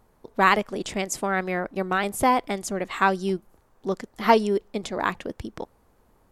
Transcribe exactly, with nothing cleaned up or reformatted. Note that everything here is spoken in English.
radically transform your, your mindset and sort of how you look, how you interact with people.